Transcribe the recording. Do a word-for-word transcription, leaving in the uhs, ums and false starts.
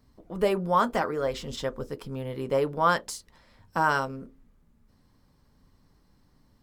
they want that relationship with the community. They want, um,